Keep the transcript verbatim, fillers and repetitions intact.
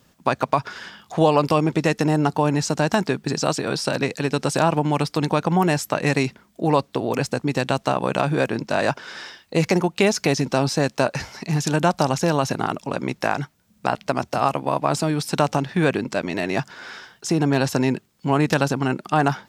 vaikkapa huollon toimenpiteiden ennakoinnissa tai tämän tyyppisissä asioissa. Eli, eli tota, se arvo muodostuu niin kuin aika monesta eri ulottuvuudesta, että miten dataa voidaan hyödyntää. Ja ehkä niin kuin keskeisintä on se, että eihän sillä datalla sellaisenaan ole mitään välttämättä arvoa, vaan se on just se datan hyödyntäminen. Ja siinä mielessä niin mulla on itsellä semmoinen aina